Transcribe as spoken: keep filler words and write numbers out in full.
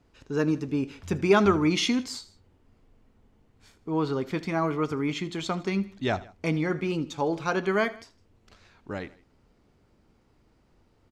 Does that need to be to be on the reshoots? What was it, like fifteen hours worth of reshoots or something? Yeah. And you're being told how to direct? Right.